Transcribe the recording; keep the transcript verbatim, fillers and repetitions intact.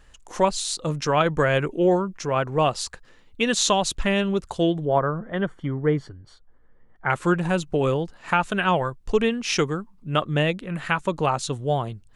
crusts of dry bread or dried rusk, in a saucepan with cold water and a few raisins. After it has boiled half an hour, put in sugar, nutmeg, and half a glass of wine.